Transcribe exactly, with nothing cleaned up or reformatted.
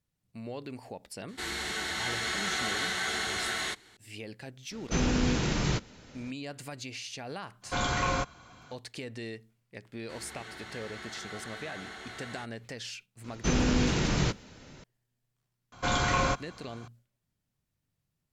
młodym chłopcem, ale później jest wielka dziura. Mija dwadzieścia lat od kiedy jakby ostatnio teoretycznie rozmawiali. I te dane też w magnetron. Magnetron